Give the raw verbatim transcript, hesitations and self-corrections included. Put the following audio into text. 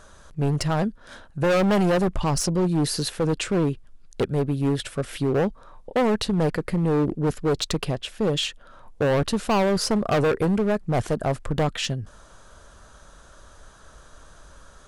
Meantime, there are many other possible uses for the tree. It may be used for fuel, or to make a canoe with which to catch fish, or to follow some other indirect method of production.